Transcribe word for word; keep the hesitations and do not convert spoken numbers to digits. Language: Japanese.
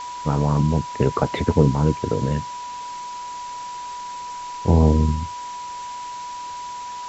まあまあ持ってるかっていうところもあるけどね。うん。